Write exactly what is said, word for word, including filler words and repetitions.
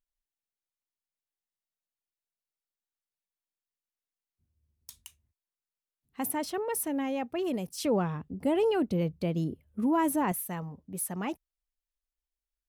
Hasashen masana ya bayyana cewa garin yau da daddare ruwa za a samu bisa maki